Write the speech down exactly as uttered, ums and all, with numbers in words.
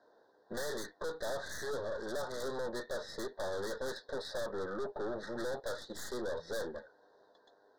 Mais les quotas furent largement dépassés par les responsables locaux voulant afficher leur zèle.